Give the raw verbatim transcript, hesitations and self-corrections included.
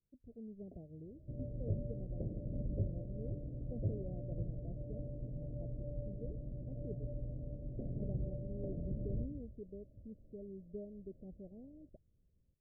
Pour nous en parler, il s'agit de Mme Christine Arnaud, conseillère d'orientation en pratique privée à Québec. Mme Arnaud est diplômée au Québec puisqu'elle donne des conférences